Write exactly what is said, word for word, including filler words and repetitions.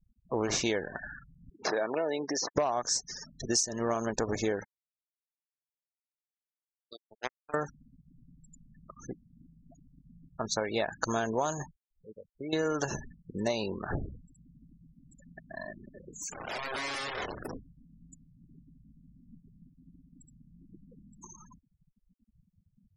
over here. So I'm gonna link this box to this environment over here. I'm sorry, yeah, command one, field name. And